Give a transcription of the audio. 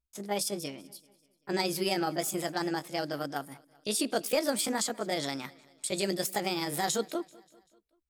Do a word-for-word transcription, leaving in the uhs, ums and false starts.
dwadzieścia dziewięć. Analizujemy obecnie zebrany materiał dowodowy. Jeśli potwierdzą się nasze podejrzenia, przejdziemy do stawiania zarzutu